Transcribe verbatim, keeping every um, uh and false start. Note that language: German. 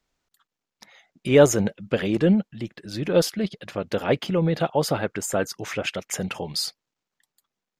Eersen-Breden liegt südöstlich etwa drei Kilometer außerhalb des Salzufler Stadtzentrums.